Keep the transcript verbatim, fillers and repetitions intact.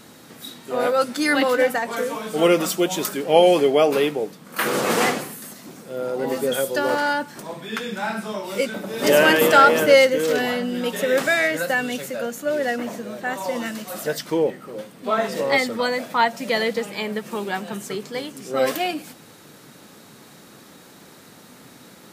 Or well, gear like motors, actually. And what do the switches do? Oh, they're well labeled. Yes. Uh, let me get have stop. a look. It, this yeah, one stops yeah, yeah, it, this good. one makes it reverse, that makes it go slower, that makes it go faster, and that makes it start. That's cool. That's awesome. And one and five together just end the program completely. Right. Okay.